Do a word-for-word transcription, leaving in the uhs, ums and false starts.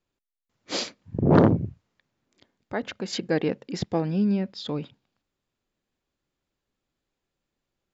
пачка сигарет исполнение цой